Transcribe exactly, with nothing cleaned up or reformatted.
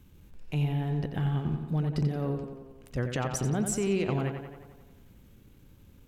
and um, wanted to know their jobs in Muncie. I wanted